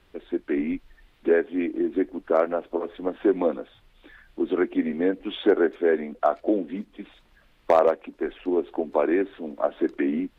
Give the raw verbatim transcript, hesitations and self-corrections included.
a C P I deve executar nas próximas semanas. Os requerimentos se referem a convites para que pessoas compareçam à C P I